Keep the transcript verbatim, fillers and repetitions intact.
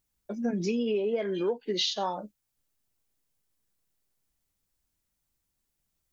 اصلا دي هي الروح للشعر.